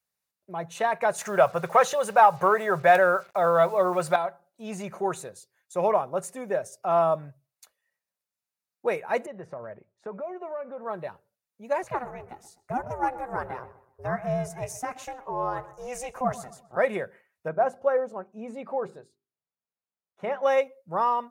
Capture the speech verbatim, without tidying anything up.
My chat got screwed up, but the question was about birdie or better, or, or was about easy courses. So hold on, let's do this. Um, wait, I did this already. So go to the Run Good Rundown. You guys got to read this. Go to the Run Good Rundown. There is a section on easy courses right here. The best players on easy courses. Cantlay, Rahm,